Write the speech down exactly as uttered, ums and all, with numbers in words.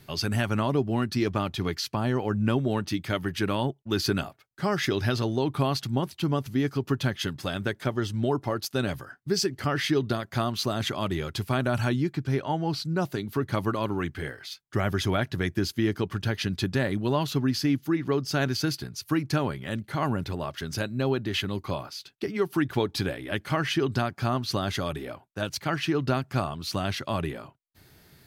and have an auto warranty about to expire or no warranty coverage at all? Listen up. CarShield has a low-cost month-to-month vehicle protection plan that covers more parts than ever. Visit carshield.com slash audio to find out how you could pay almost nothing for covered auto repairs. Drivers who activate this vehicle protection today will also receive free roadside assistance, free towing, and car rental options at no additional cost. Get your free quote today at carshield.com slash audio. That's carshield.com slash audio.